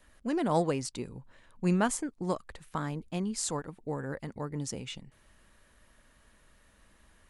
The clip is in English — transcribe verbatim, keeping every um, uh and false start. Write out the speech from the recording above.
Women always do. We mustn't look to find any sort of order and organization.